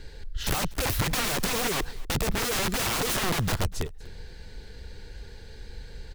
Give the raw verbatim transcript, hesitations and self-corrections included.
শার্টের ফিতা এত বড়, এটা পরে আমাকে আরো সুন্দর দেখাচ্ছে।